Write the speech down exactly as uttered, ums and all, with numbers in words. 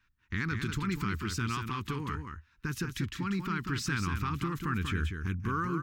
And up to twenty-five percent off outdoor. That's up to twenty-five percent off outdoor furniture at burrow